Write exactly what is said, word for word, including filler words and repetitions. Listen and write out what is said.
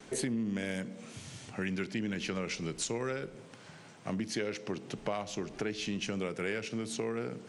Me rindërtimin e qendrave shëndetësore, ambicia është për të pasur treqind qendra të reja shëndetësore.